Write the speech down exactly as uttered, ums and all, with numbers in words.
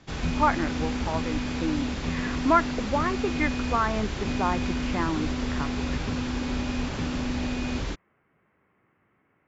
partner will fall into being. Mark, why did your clients decide to challenge the couple?